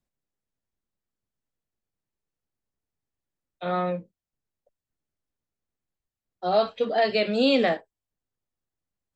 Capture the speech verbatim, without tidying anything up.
اه. اه، بتبقى جميلة.